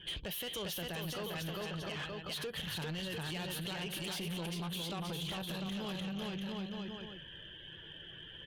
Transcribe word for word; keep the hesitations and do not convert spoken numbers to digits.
Bij Vettel is dat uiteindelijk ook, ook, ook, ook een stuk gegaan. En het, ja, het, ja, ik, ik zie voor Max Verstappen, die gaat er nooit, nooit, nooit, nooit.